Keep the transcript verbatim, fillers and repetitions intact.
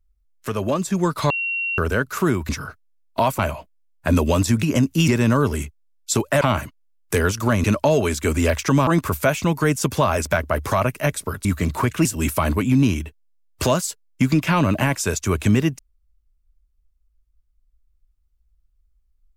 For the ones who work hard for their crew, off aisle, and the ones who eat and eat it in early, so at time, there's Grainger can always go the extra mile. Bring professional-grade supplies backed by product experts. You can quickly easily find what you need. Plus, you can count on access to a committed